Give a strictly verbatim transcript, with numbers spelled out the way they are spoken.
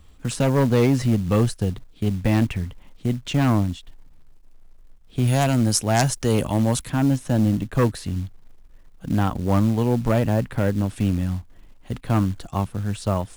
For several days he had boasted, he had bantered, he had challenged. He had on this last day almost condescending to coaxing, but not one little bright-eyed cardinal female had come to offer herself.